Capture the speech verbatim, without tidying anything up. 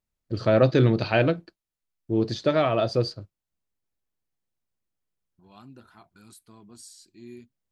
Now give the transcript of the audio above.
الخيارات اللي متاحة لك وتشتغل على أساسها. هو عندك حق يا اسطى، بس ايه؟